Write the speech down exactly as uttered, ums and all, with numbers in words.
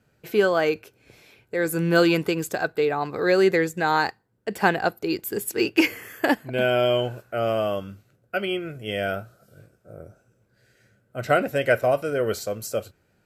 I feel like there's a million things to update on, but really there's not a ton of updates this week. No. Um, I mean, yeah. Uh, I'm trying to think. I thought that there was some stuff